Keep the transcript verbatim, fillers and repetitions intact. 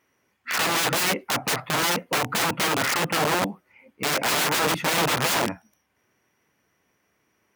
Chamardet appartenait au canton de Châteauroux et à l'arrondissement de Vannes.